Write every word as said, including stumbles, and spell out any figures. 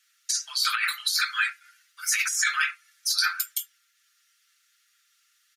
aus drei Großgemeinden und sechs Gemeinden zusammen.